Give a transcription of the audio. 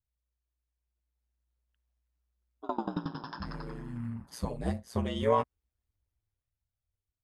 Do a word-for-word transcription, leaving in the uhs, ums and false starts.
うーん、そうね。それ言わん